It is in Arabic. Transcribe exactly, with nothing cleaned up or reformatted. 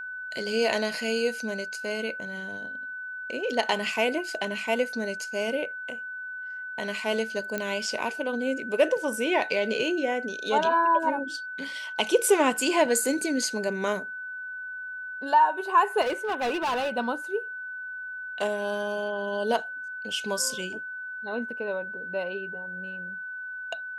اللي هي أنا خايف ما نتفارق أنا إيه؟ لأ أنا حالف أنا حالف ما نتفارق، أنا حالف لأكون عاشق، عارفة الأغنية دي؟ بجد فظيع، يعني إيه يعني يعني إيه ما ولا تعرفيهوش؟ أكيد سمعتيها بس أنتِ مش مجمّعة. لأ مش حاسة اسم غريب عليَّ، ده مصري؟ آآ لأ، مش مصري. أنا قُلت كده برضه، ده إيه ده منين؟